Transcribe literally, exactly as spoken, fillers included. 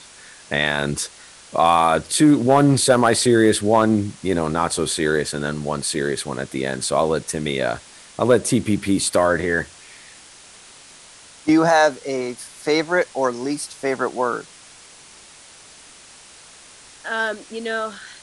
and uh, two, one semi-serious, one, you know, not so serious, and then one serious one at the end. So I'll let Timmy, uh, I'll let T P P start here. Do you have a favorite or least favorite word? Um, you know,